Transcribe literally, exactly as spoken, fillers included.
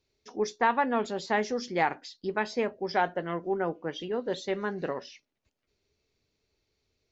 Disgustaven els assajos llargs i va ser acusat en alguna ocasió de ser mandrós.